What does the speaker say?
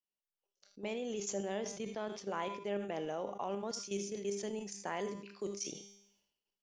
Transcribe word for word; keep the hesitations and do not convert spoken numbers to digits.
Many listeners did not like their mellow, almost easy listening style to be cutesy.